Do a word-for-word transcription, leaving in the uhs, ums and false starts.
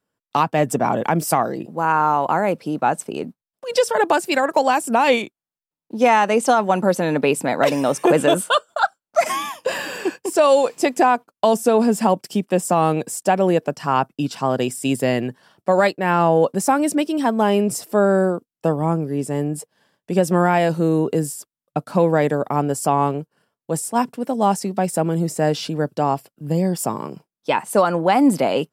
op-eds about it. I'm sorry. Wow. R I P BuzzFeed. We just read a BuzzFeed article last night. Yeah, they still have one person in a basement writing those quizzes. So TikTok also has helped keep this song steadily at the top each holiday season. But right now, the song is making headlines for the wrong reasons because Mariah, who is a co-writer on the song, was slapped with a lawsuit by someone who says she ripped off their song. Yeah, so on Wednesday,